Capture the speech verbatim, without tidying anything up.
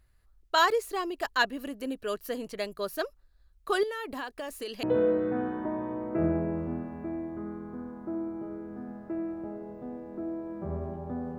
పారిశ్రామిక అభివృద్ధిని ప్రోత్సహించడం కోసం ఖుల్నా ఢాకా సిల్హెట్